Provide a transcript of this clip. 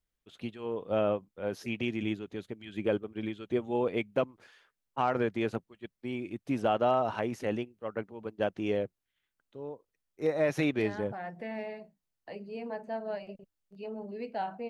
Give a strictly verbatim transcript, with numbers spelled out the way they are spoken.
उसकी जो CD release होती है, उसके म्यूजिक एल्बम रिलीज होती है, वो एकदम फाड़ देती है सब कुछ, इतनी इतनी ज्यादा हाई सेलिंग प्रोडक्ट वो बन जाती है। तो ये ऐसे ही बेस्ड क्या है। बात है। ये मतलब ये मूवी भी काफी